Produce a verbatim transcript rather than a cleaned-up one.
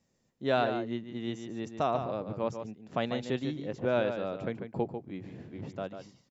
Yeah, it, it, it is it is tough uh, because in financially as well as uh, trying to cope with with studies.